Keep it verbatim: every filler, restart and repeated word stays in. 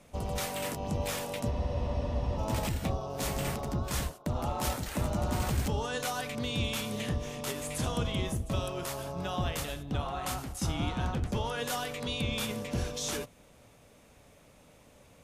Boy like me is told he is both nine and ninety, and a boy like me